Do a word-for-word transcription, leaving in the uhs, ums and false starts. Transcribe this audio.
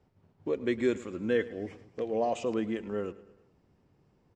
Wouldn't be good for the nickels, but we'll also be getting rid of